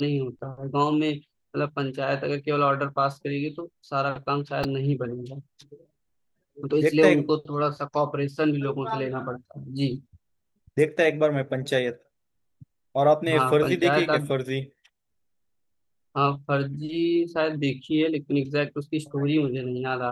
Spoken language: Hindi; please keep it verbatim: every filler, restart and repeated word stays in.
नहीं होता है गांव में। मतलब पंचायत अगर केवल ऑर्डर पास करेगी तो सारा काम शायद नहीं बनेगा। तो इसलिए देखते हैं उनको थोड़ा सा कॉपरेशन भी लोगों से लेना पड़ता है जी। देखता है एक बार मैं पंचायत। और आपने हाँ फर्जी देखी है पंचायत क्या, आप। फर्जी? हाँ फर्जी शायद देखी है, लेकिन एग्जैक्ट उसकी स्टोरी मुझे नहीं याद आ